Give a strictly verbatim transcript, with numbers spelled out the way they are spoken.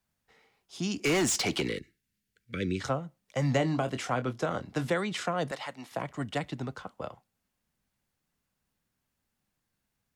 He is taken in by Micha and then by the tribe of Dan, the very tribe that had in fact rejected the Makallel.